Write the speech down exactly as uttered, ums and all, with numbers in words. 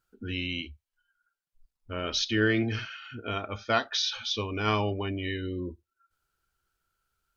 the uh, steering uh, effects. So now when you